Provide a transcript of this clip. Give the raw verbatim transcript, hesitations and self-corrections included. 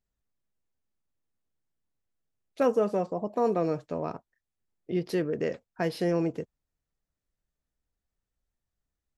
そうそうそうそう、ほとんどの人は YouTube で配信を見て